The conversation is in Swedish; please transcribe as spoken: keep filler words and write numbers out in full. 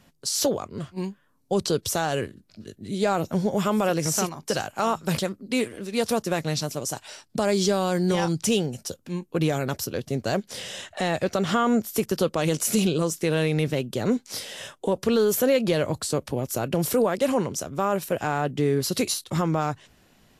son. Mm. Och typ så här, gör, och han bara liksom sitter något. där. Ja, verkligen. Det, jag tror att det är verkligen en känsla av så här, bara gör någonting ja. typ. Mm. Och det gör han absolut inte. Eh, utan han sitter typ bara helt stilla och stirrar in i väggen. Och polisen reagerar också på att så här, de frågar honom så här, varför är du så tyst? Och han bara,